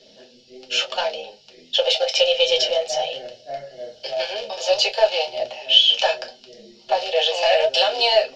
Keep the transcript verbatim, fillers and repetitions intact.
Szukali, żebyśmy chcieli wiedzieć więcej. Mhm. Zaciekawienie też. Tak. Pani reżyser, dla mnie